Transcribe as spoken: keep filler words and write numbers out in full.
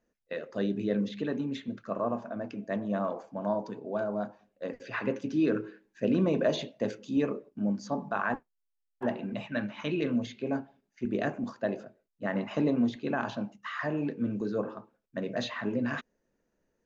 آآ طيب هي المشكلة دي مش متكررة في أماكن تانية أو في مناطق و، و، آآ في حاجات كتير، فليه ما يبقاش التفكير منصب على إن إحنا نحل المشكلة في بيئات مختلفة، يعني نحل المشكلة عشان تتحل من جذورها، ما نبقاش حلينها